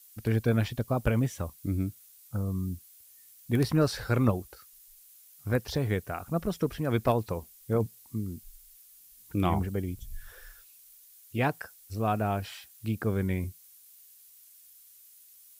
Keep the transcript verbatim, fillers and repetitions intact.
protože to je naše taková premisa. Mm-hmm. Um, kdybys měl shrnout ve třech větách, naprosto upřímně a vypal to, jo, no. Může být víc. Jak zvládáš geekoviny